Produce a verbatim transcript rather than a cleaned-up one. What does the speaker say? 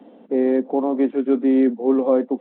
এ কোনো কিছু যদি ভুল হয় একটু